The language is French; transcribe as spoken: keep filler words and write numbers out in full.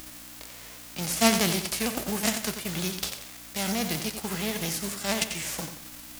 Une salle de lecture ouverte au public permet de découvrir les ouvrages du fonds.